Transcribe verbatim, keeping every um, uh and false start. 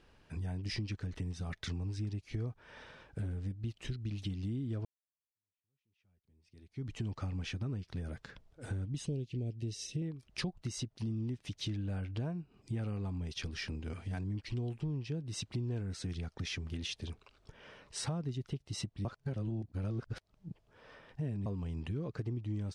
Yani düşünce kalitenizi arttırmanız gerekiyor ee, ve bir tür bilgeliği yavaş yavaş inşa etmeniz gerekiyor. Bütün o karmaşadan ayıklayarak. Ee, bir sonraki maddesi çok disiplinli fikirlerden yararlanmaya çalışın diyor. Yani mümkün olduğunca disiplinler arası bir yaklaşım geliştirin. Sadece tek disiplin almayın diyor. Akademi dünyası